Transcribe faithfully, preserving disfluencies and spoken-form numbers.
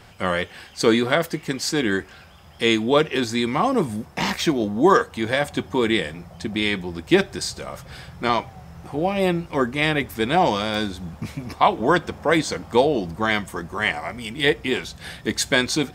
All right, so you have to consider a what is the amount of actual work you have to put in to be able to get this stuff. Now, Hawaiian organic vanilla is about worth the price of gold gram for gram. I mean, it is expensive,